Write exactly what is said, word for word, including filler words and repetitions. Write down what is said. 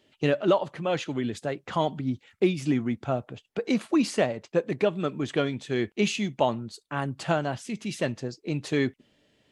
You know, a lot of commercial real estate can't be easily repurposed. But if we said that the government was going to issue bonds and turn our city centres into